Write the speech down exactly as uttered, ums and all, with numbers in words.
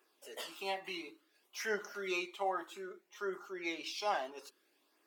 You can't be true creator, true, true creation. It's